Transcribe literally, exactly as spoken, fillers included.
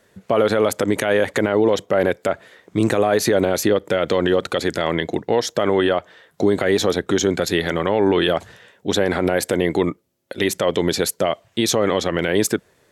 paljon sellaista, mikä ei ehkä näy ulospäin, että minkälaisia nämä sijoittajat on, jotka sitä on niin kuin ostanut ja kuinka iso se kysyntä siihen on ollut. Ja useinhan näistä niin kuin listautumisesta isoin osa menee instituutioon.